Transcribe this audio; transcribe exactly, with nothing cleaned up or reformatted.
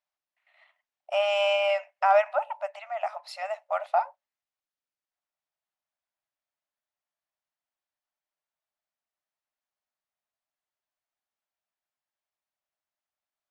Eh, a ver, ¿puedes repetirme las opciones, porfa?